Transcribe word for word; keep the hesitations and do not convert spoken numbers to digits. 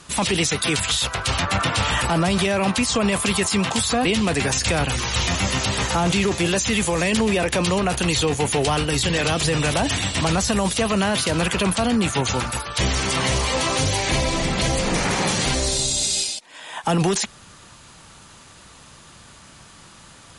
fampielezan-kevitra. Anaingy aram-piso any Afrika Atsimo kosa reny Madagasikara. Andry Robela sy Rivolay no iaraka aminao anatin'izao vaovao alina izao ny arabo izay mirahalahy manasanao am-pitiavana ary anaraka hatramin'ny farany ny vaovao. Anombotsika